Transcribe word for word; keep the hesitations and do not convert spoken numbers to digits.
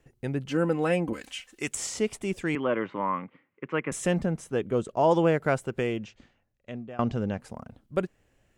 in the German language. It's sixty-three letters long. It's like a sentence that goes all the way across the page and down to the next line. But